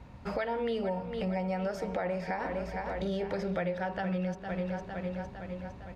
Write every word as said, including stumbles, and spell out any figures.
mejor amigo engañando a su pareja y pues su pareja también está